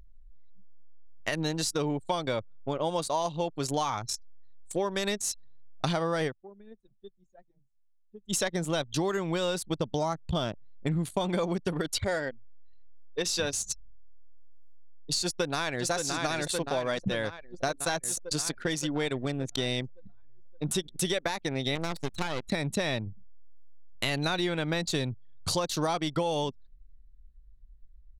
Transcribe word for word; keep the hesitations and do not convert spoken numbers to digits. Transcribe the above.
And then just the Hufanga when almost all hope was lost. Four minutes. I have it right here. Four minutes and fifty seconds. fifty seconds left. Jordan Willis with the block punt and Hufanga with the return. It's just, it's just the Niners. Just that's the Niners, Niners football Niners, right there. Niners, that's that's Niners, just a crazy way to win this game. And to to get back in the game, now to tie it ten ten. And not even to mention clutch Robbie Gould.